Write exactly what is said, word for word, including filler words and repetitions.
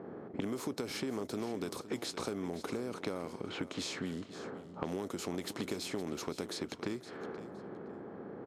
Il me faut tâcher maintenant d'être extrêmement clair, car ce qui suit, à moins que son explication ne soit acceptée,